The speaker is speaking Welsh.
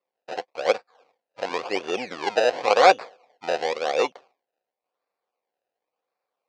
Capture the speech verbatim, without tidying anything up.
Am chi ddim byd o chorad, mae fo raig.